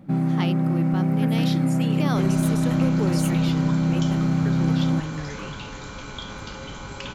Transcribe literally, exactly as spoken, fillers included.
Hide গৈ পাম নে নাই তেওঁ নিশ্চিত হৈ পৰিছিল।